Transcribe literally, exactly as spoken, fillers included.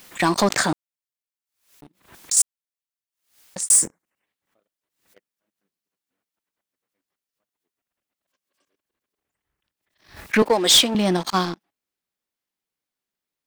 然后疼死。如果我们训练的话，